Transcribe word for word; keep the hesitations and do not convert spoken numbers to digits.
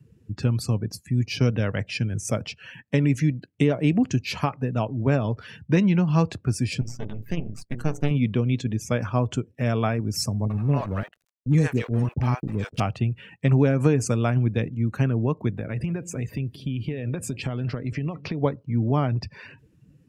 in terms of its future direction and such. And if you are able to chart that out well, then you know how to position certain things, because then you don't need to decide how to ally with someone or not, right? You have your own path that you're charting, and whoever is aligned with that, you kind of work with that. I think that's, I think, key here, and that's the challenge, right? If you're not clear what you want,